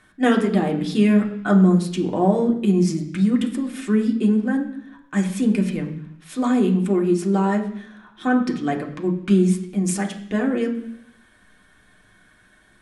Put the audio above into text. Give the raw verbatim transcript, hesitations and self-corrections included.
Now that I am here amongst you all in this beautiful free England, I think of him, flying for his life, hunted like a poor beast in such peril,